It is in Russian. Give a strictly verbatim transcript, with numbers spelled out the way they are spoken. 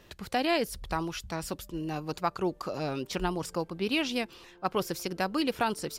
повторяется, потому что, собственно, вот вокруг э, Черноморского побережья вопросы всегда были. Франция